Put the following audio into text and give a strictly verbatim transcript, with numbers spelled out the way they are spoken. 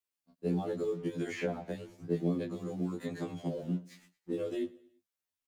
They want to go do their shopping. They want to go to work and come home. You know, they